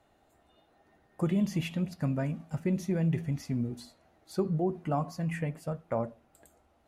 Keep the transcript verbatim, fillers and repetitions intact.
Korean systems combine offensive and defensive moves, so both locks and strikes are taught.